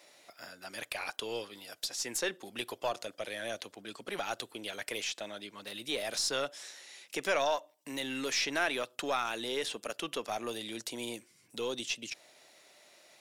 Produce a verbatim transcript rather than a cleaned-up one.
da mercato, quindi senza il pubblico, porta al partenariato pubblico-privato, quindi alla crescita, no, di modelli di E R S, che però nello scenario attuale, soprattutto parlo degli ultimi dodici diciotto